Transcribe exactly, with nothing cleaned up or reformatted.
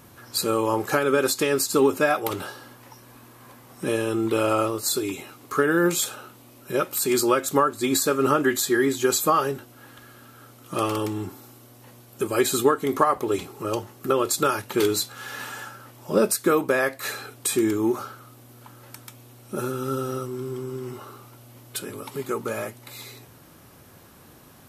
So I'm kind of at a standstill with that one. And uh, let's see, printers. Yep, Cesar Lexmark Z seven hundred series, just fine. Um, device is working properly. Well, no, it's not, because let's go back to. Um, tell you what, let me go back.